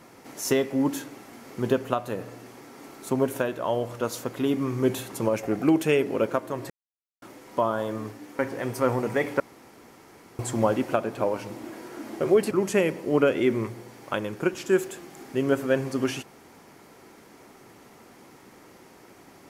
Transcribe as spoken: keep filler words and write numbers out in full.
sehr gut mit der Platte. Somit fällt auch das Verkleben mit zum Beispiel Blue Tape oder Kapton Tape beim M zweihundert weg, dann zumal die Platte tauschen. Beim Multi Blue Tape oder eben einen Prittstift, den wir verwenden zur Beschichtung,